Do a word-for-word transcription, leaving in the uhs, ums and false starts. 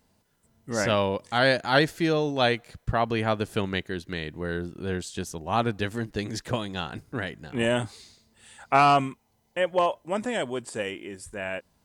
Right. So I, I feel like probably how the filmmakers made, where there's just a lot of different things going on right now. Yeah. Um. And well, one thing I would say is that